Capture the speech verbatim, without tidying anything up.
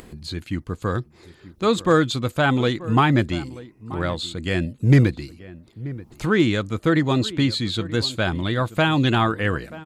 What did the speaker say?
if you prefer. Those birds are the family Mimeidae, or else, again, Mimidae. Three of the thirty-one species of this family are found in our area.